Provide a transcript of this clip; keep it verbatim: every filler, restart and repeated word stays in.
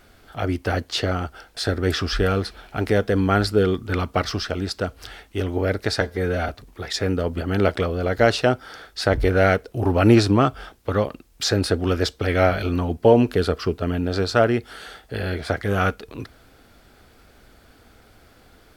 habitatge, serveis socials, han quedat en mans de, de la part socialista i el govern que s'ha quedat, la Hisenda, òbviament, la clau de la caixa, s'ha quedat urbanisme, però sense voler desplegar el nou P O M, que és absolutament necessari, eh, s'ha quedat